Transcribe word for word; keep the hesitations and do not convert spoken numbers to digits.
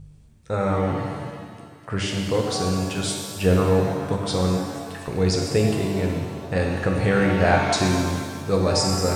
um, Christian books and just general books on different ways of thinking, and, and comparing that to the lessons that